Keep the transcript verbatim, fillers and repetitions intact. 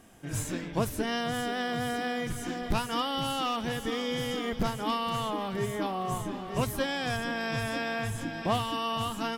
حسین پناه بی پناهی یا حسین با هم